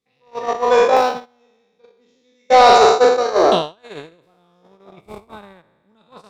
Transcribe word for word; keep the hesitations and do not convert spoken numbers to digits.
napoletani vicini di casa, aspetta qua. No, eh, devono riformare una cosa